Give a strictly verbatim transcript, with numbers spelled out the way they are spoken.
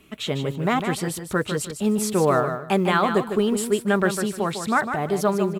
with mattresses purchased in-store. And now the Queen Sleep Number C four Smart Bed is only